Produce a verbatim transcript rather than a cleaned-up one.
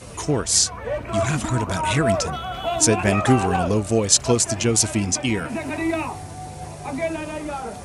Of course, you have heard about Harrington, said Vancouver in a low voice close to Josephine's ear.